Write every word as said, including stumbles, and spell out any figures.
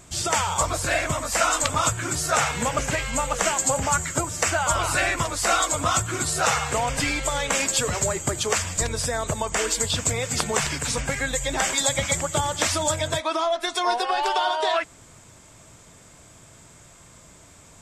Mama say, mama sa, mama kusa. Mama say, mama sa, mama kusa. Mama say, mama sa, mama kusa. Naughty by nature and white by choice. And the sound of my voice makes your panties moist. Cause I'm bigger, licking happy like a cake with all just so like a tank with all the tits around the mic with all the